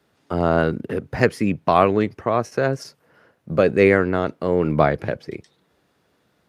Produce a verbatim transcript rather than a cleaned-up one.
uh, Pepsi bottling process, but they are not owned by Pepsi.